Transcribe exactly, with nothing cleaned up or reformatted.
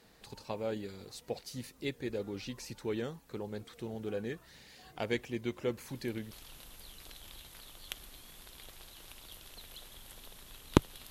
Notre travail sportif et pédagogique citoyen que l'on mène tout au long de l'année avec les deux clubs foot et rugby.